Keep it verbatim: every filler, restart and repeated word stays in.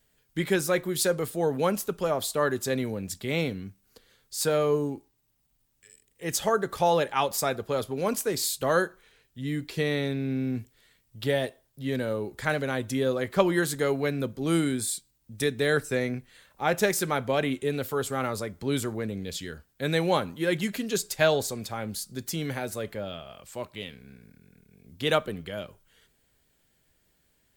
Because like we've said before, once the playoffs start, it's anyone's game. So it's hard to call it outside the playoffs. But once they start, you can get, you know, kind of an idea. Like a couple years ago when the Blues did their thing, I texted my buddy in the first round. I was like, Blues are winning this year. And they won. You, like, you can just tell sometimes the team has like a fucking get up and go.